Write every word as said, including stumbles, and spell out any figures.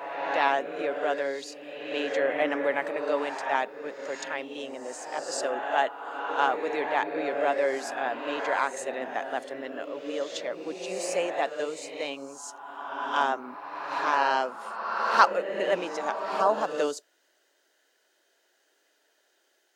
dad, your brothers, major, and we're not going to go into that for time being in this episode, but uh, with your dad, with your brother's uh, major accident that left him in a wheelchair, would you say that those things um, have, how, let me just, how have those